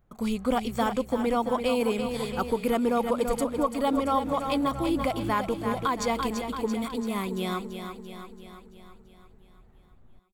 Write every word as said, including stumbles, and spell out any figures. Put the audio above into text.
kuhingura ithanduku mirongo iri kuongerera mirongo itatu kuongerera mirongo ina kuhinga ithanduku anja yake ni ikumi na inyanya.